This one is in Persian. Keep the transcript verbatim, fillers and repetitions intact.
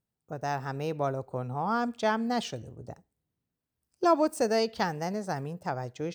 و در همه بالکن‌ها هم جمع نشده بودند. لابد صدای کندن زمین توجه